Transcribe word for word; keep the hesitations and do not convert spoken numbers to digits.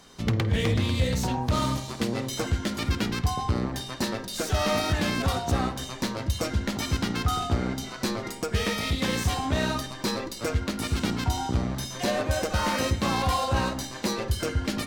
Radiation pump. Solar no top. Radiation melt. Everybody fall out.